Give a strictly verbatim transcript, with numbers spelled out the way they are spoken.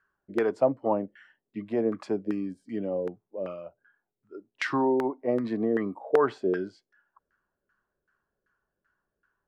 Again, at some point, you get into these, you know, uh, true engineering courses